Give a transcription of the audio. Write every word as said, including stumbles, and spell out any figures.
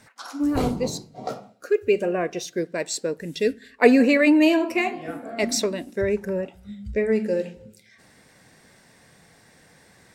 Well, this could be the largest group I've spoken to. Are you hearing me okay? Yeah. Excellent. Very good. Very good.